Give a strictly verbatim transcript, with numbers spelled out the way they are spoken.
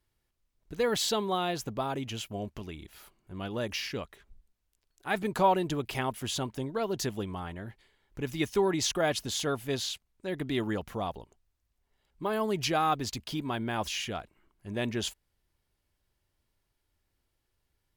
But there are some lies the body just won't believe, and my legs shook. I've been called into account for something relatively minor, but if the authorities scratch the surface, there could be a real problem. My only job is to keep my mouth shut, and then just